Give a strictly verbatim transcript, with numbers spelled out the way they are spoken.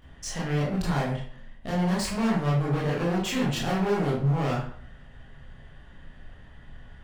said Harriet. I'm tired, and the next morning I'll go wait at early church. I will read more.